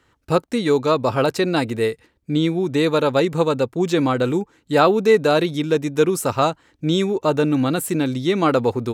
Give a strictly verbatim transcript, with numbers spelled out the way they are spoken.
ಭಕ್ತಿಯೋಗ ಬಹಳ ಚೆನ್ನಾಗಿದೆ. ನೀವು ದೇವರ ವೈಭವದ ಪೂಜೆ ಮಾಡಲು ಯಾವುದೇ ದಾರಿ ಇಲ್ಲದಿದ್ದರೂ ಸಹ ನೀವು ಅದನ್ನು ಮನಸ್ಸಿನಲ್ಲಿಯೇ ಮಾಡಬಹುದು.